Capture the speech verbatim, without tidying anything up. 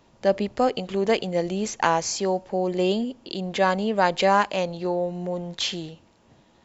the people included in the list are Seow Poh Leng Indranee Rajah and Yong Mun Chee